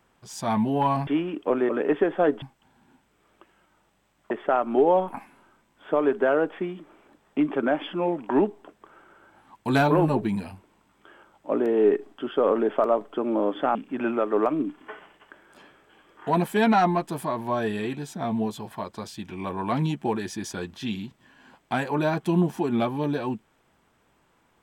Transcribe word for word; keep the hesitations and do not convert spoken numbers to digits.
Samoa. Ti o le S S I G. Samoa Solidarity International Group. O le alona winga. O le tusa o le whalautongo sa i le lalolangi. O ana whea nā mata whaavai e le Samoa so whaatasi le lalolangi po le S S I G, ai o le atonu fo i lava le au